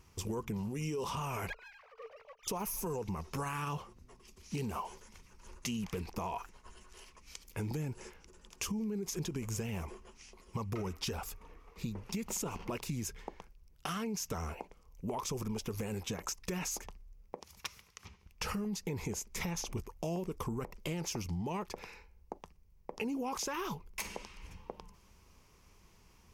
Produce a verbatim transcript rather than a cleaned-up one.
was working real hard, so I furrowed my brow, you know, deep in thought. And then, two minutes into the exam, my boy Jeff, he gets up like he's Einstein, walks over to Mister Vanderjack's desk, turns in his test with all the correct answers marked, and he walks out.